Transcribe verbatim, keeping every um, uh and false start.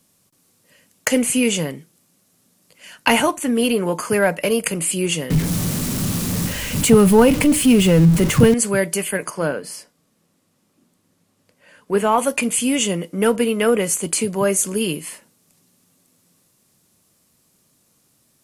Confusion. I hope the meeting will clear up any confusion. To avoid confusion, the twins wear different clothes. With all the confusion, nobody noticed the two boys leave.